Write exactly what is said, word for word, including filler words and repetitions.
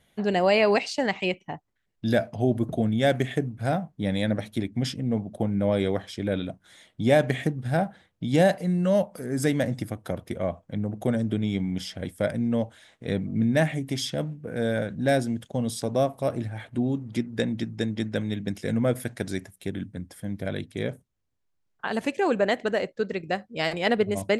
عنده نوايا وحشة ناحيتها. لا، هو بكون يا بحبها، يعني أنا بحكي لك مش إنه بكون نوايا وحشة، لا لا لا، يا بحبها، يا إنه زي ما أنت فكرتي آه إنه بكون عنده نية مش هاي. فإنه آه، من ناحية الشاب آه لازم تكون الصداقة إلها حدود جدا جدا جدا من البنت، لأنه ما بفكر زي تفكير البنت. فهمت علي كيف؟ على فكرة والبنات بدأت تدرك ده، يعني أنا آه. بالنسبة